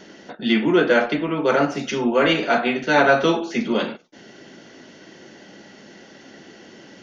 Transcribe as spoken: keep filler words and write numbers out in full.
Liburu eta artikulu garrantzitsu ugari argitaratu zituen.